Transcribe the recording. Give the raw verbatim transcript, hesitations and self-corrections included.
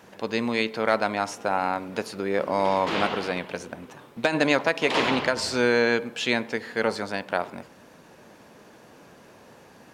Podejmuje i to Rada Miasta decyduje o wynagrodzeniu prezydenta. Będę miał takie, jakie wynika z przyjętych rozwiązań prawnych.